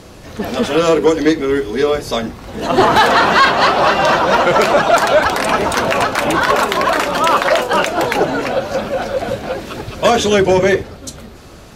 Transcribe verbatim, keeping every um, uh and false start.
And there's another going to make me look Leroy, son. Actually, Bobby,